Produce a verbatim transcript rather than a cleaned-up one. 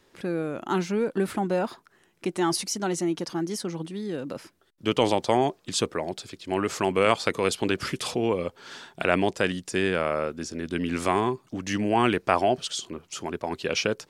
un jeu, Le Flambeur, qui était un succès dans les années quatre-vingt-dix, aujourd'hui, euh, bof. De temps en temps, il se plante. Effectivement, Le Flambeur, ça correspondait plus trop euh, à la mentalité euh, des années deux mille vingt, ou du moins les parents, parce que ce sont souvent les parents qui achètent,